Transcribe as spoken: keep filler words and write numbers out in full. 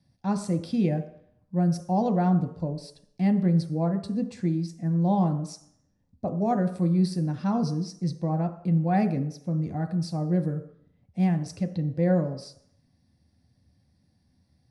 Acequia runs all around the post and brings water to the trees and lawns, but water for use in the houses is brought up in wagons from the Arkansas River and is kept in barrels.